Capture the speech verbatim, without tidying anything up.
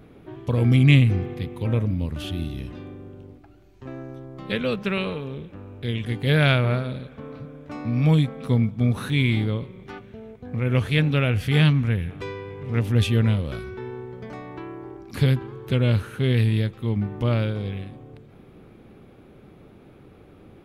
prominente, color morcilla. El otro, el que quedaba muy compungido, relojeando el alfiambre, reflexionaba: ¡qué tragedia, compadre!